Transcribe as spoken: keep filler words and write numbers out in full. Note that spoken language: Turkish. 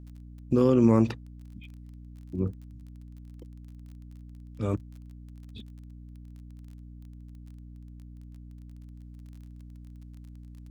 Doğru, mantıklı. Tamam.